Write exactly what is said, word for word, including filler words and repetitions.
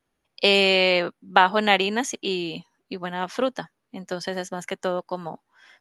eh, bajo en harinas y, y buena fruta. Entonces es más que todo como